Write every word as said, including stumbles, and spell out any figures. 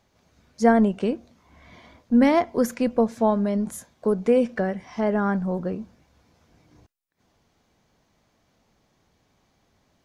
यानी कि मैं उसकी परफॉर्मेंस को देखकर हैरान हो गई।